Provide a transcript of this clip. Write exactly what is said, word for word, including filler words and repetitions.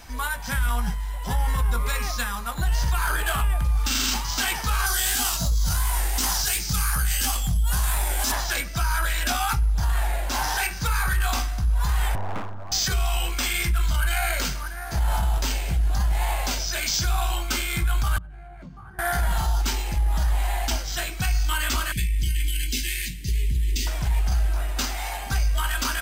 My town, home of the bass sound. Now let's fire it up. Say fire it up. Say fire it up. Say fire it up. Say fire it up. Show me the money. Say show me the money. Say make money, money, make money, money, money.